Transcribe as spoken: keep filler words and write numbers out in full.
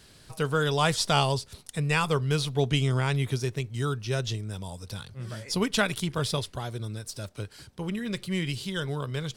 their very lifestyles, and now they're miserable being around you because they think you're judging them all the time. Right. So we try to keep ourselves private on that stuff. But but when you're in the community here and we're a ministry,